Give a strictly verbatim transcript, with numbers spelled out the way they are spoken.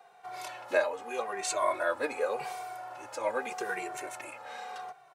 Now, as we already saw in our video, it's already thirty and fifty.